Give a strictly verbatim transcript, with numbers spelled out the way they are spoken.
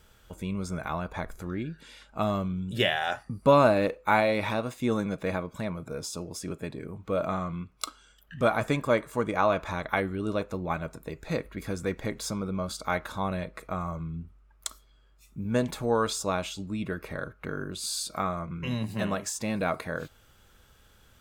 Thien was in the Ally Pack three. Um, yeah. But I have a feeling that they have a plan with this, so we'll see what they do. But um, but I think like for the Ally Pack, I really like the lineup that they picked because they picked some of the most iconic um, mentor slash leader characters um, mm-hmm. and like standout characters.